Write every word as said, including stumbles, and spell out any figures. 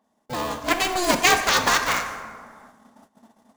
ถ้าในมือเจ้าสตาร์บัคอะ